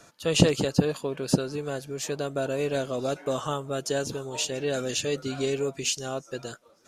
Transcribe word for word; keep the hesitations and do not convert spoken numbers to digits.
چون شرکت‌های خودروسازی مجبور شدن برای رقابت با هم و جذب مشتری روش‌های دیگه‌ای رو پیشنهاد بدن.